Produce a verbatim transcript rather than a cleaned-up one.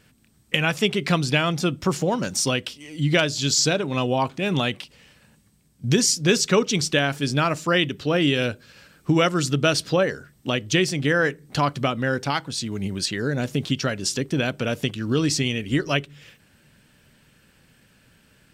And I think it comes down to performance. Like you guys just said it when I walked in. Like this this coaching staff is not afraid to play you whoever's the best player. Like Jason Garrett talked about meritocracy when he was here, and I think he tried to stick to that, but I think you're really seeing it here. Like